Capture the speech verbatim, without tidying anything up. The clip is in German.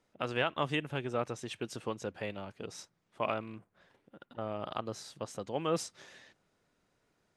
Also wir hatten auf jeden Fall gesagt, dass die Spitze für uns der Pain Arc ist. Vor allem äh, alles, was da drum ist.